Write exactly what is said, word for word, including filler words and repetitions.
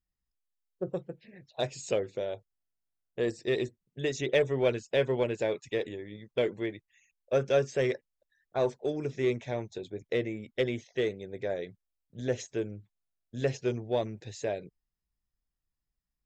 That's so fair. It's it's literally everyone is everyone is out to get you. You don't really. I'd, I'd say out of all of the encounters with any anything in the game, less than less than one percent